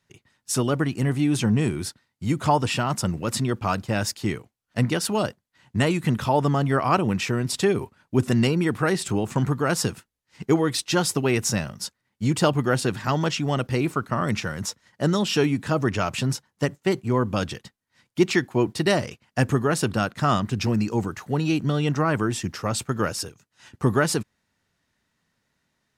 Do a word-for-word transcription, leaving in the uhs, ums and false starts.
Celebrity interviews or news, you call the shots on what's in your podcast queue. And guess what? Now you can call them on your auto insurance too with the Name Your Price tool from Progressive. It works just the way it sounds. You tell Progressive how much you want to pay for car insurance, and they'll show you coverage options that fit your budget. Get your quote today at Progressive dot com to join the over twenty-eight million drivers who trust Progressive. Progressive.